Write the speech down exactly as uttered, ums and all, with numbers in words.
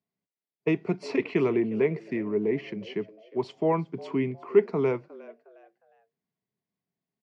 A particularly lengthy relationship was formed between Krikalev